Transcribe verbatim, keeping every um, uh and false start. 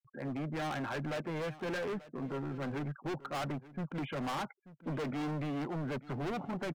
Nvidia ein Halbleiterhersteller ist und das ist ein höchst hochgradig zyklischer Markt und da gehen die Umsätze hoch und da